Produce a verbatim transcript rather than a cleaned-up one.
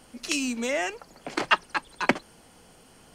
Key, man.